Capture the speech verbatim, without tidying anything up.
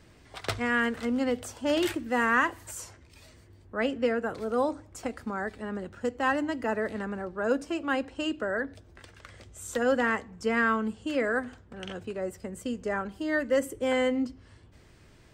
And I'm gonna take that right there, that little tick mark, and I'm gonna put that in the gutter, and I'm gonna rotate my paper so that down here, I don't know if you guys can see, down here, this end